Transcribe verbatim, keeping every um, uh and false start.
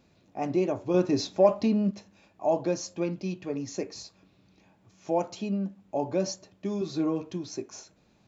and date of birth is fourteenth August twenty twenty-six. fourteenth August two thousand twenty-six.